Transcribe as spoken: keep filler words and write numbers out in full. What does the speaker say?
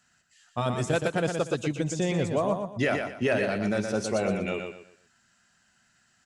Um, is that the kind of stuff that you've been seeing as well? Yeah, yeah, yeah. I mean, that's that's right on the note.